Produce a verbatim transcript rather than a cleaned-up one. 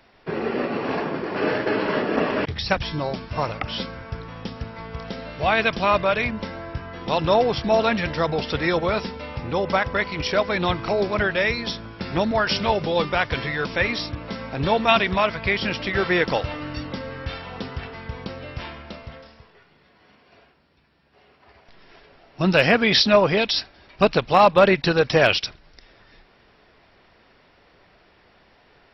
Exceptional products. Why the Plow Buddy? Well, no small engine troubles to deal with, no backbreaking shoveling on cold winter days, no more snow blowing back into your face, and no mounting modifications to your vehicle. When the heavy snow hits, put the Plow Buddy to the test.